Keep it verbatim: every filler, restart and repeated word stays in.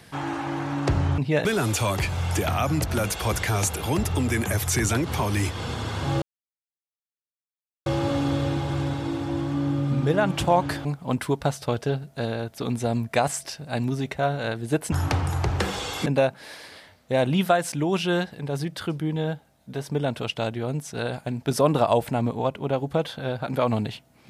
Hier Millern Talk, der Abendblatt-Podcast rund um den F C Sankt Pauli. Millern Talk on Tour passt heute äh, zu unserem Gast, ein Musiker. Äh, wir sitzen in der ja, Levi's Loge in der Südtribüne des Millerntor-Stadions. Äh, ein besonderer Aufnahmeort, oder Rupert? Äh, hatten wir auch noch nicht.